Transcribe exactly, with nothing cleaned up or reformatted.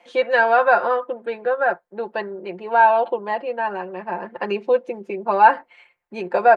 คิดนะว่าแบบ เออ คุณปิงก็แบบดูเป็นอย่างที่ว่าว่า คุณแม่ที่น่ารักนะคะ อันนี้พูดจริง ๆ เพราะว่าหญิงก็แบบ